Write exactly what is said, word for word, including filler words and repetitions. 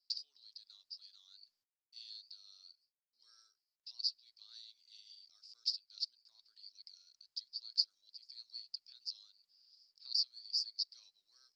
totally did not plan on, and uh, we're possibly buying a our first investment property, like a, a duplex or a multifamily. It depends on how some of these things go, but we're